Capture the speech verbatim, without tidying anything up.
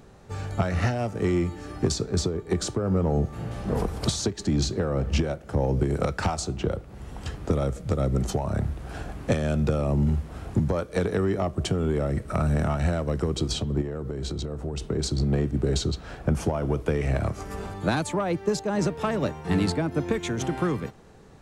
I have a, it's a, it's a experimental sixties era jet called the uh, Casa jet that I've, that I've been flying. And, um, but at every opportunity I, I, I have, I go to some of the air bases, Air Force bases and Navy bases, and fly what they have. That's right, this guy's a pilot, and he's got the pictures to prove it.